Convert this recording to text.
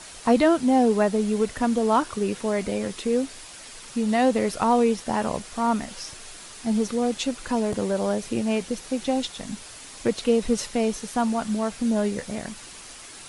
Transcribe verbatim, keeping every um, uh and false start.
I don't know whether you would come to Lockleigh for a day or two. You know there's always that old promise." And his lordship coloured a little as he made this suggestion, which gave his face a somewhat more familiar air.